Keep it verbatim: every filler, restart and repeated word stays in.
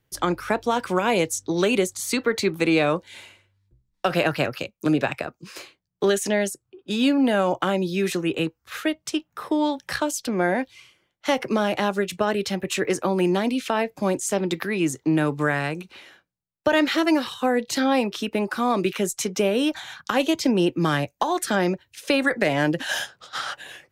on Creplock Riot's latest SuperTube video. Okay, okay, okay, let me back up. Listeners, you know I'm usually a pretty cool customer. Heck, my average body temperature is only ninety-five point seven degrees, no brag. But I'm having a hard time keeping calm because today I get to meet my all-time favorite band,